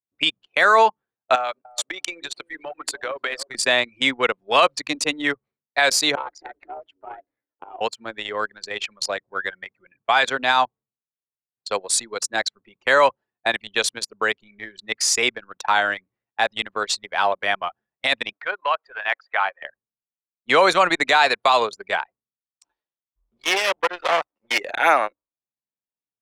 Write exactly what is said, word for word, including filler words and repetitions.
Pete Carroll uh, speaking just a few moments ago, basically saying he would have loved to continue as Seahawks head coach, but uh, ultimately the organization was like, we're going to make you an advisor now. So we'll see what's next for Pete Carroll. And if you just missed the breaking news, Nick Saban retiring at the University of Alabama. Anthony, good luck to the next guy there. You always want to be the guy that follows the guy. Yeah, but it's, uh, yeah, I don't